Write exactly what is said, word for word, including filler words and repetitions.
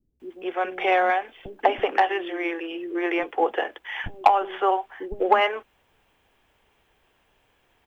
even parents. I think that is really, really important. Also, when